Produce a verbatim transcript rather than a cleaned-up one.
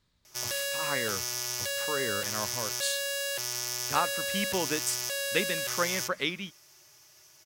a fire of prayer in our hearts. God, for people that they've been praying for eighty